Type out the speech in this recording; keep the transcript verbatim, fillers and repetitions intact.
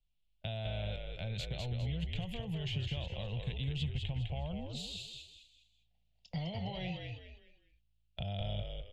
Uh, and it's got a weird cover where she's got her little ears have become horns. Oh boy. Uh,